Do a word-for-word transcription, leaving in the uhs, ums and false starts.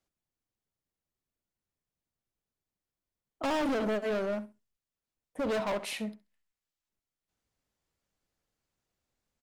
哦，有的有的，特别好吃。